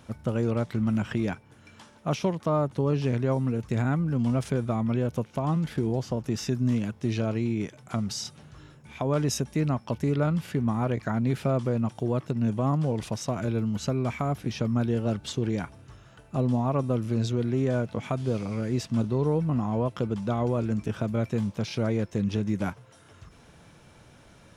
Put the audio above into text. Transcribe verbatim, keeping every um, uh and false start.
التغيرات المناخية. الشرطة توجه اليوم الاتهام لمنفذ عملية الطعن في وسط سيدني التجاري أمس. حوالي ستين قتيلا في معارك عنيفة بين قوات النظام والفصائل المسلحة في شمال غرب سوريا. المعارضة الفنزويلية تحذر الرئيس مادورو من عواقب الدعوة لانتخابات تشريعية جديدة.